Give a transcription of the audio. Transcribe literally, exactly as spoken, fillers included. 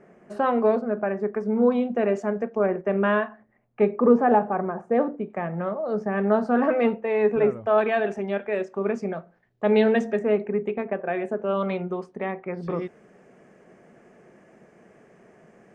Los hongos me pareció que es muy interesante por el tema que cruza la farmacéutica, ¿no? O sea, no solamente es la claro. historia del señor que descubre, sino también una especie de crítica que atraviesa toda una industria que es brutal. Sí.